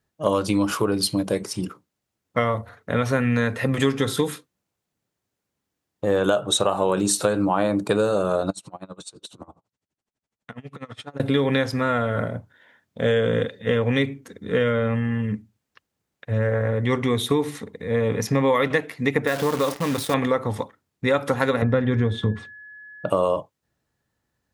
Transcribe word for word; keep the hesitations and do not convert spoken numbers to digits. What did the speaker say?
اه دي مشهورة، دي سمعتها كتير. اه مثلا تحب جورج وسوف؟ آه لا بصراحة هو ليه ستايل معين كده، آه، ناس معينة بس بتسمعها. أنا ممكن ارشح لك ليه اغنيه اسمها آه، آه، اغنيه آم، آه، جورج وسوف، آه، اسمها بوعدك، دي كانت بتاعت ورده اصلا بس هو عامل لها كفر. دي اكتر حاجه بحبها لجورج وسوف. اه